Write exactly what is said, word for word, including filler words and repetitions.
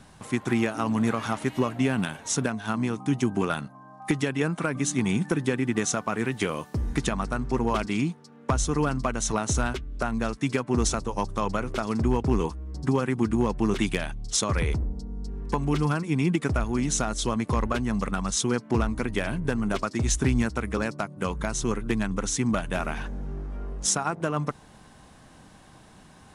Fitria Almuniroh Hafidloh Diana sedang hamil tujuh bulan. Kejadian tragis ini terjadi di Desa Parirejo, Kecamatan Purwowadi, Pasuruan pada Selasa, tanggal tiga puluh satu Oktober tahun dua ribu dua puluh tiga, sore. Pembunuhan ini diketahui saat suami korban yang bernama Sueb pulang kerja dan mendapati istrinya tergeletak do kasur dengan bersimbah darah. Saat dalam